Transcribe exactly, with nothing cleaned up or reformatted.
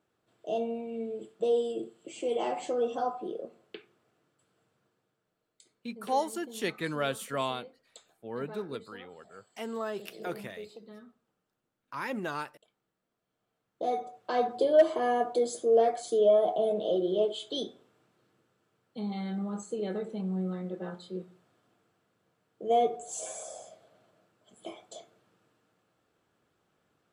and they should actually help you. He calls a chicken restaurant for a delivery order. And like, okay, I'm not... That I do have dyslexia and A D H D. And what's the other thing we learned about you? That's... What's that?